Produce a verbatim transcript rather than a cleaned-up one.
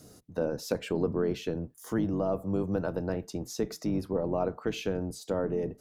the sexual liberation, free love movement of the nineteen sixties, where a lot of Christians started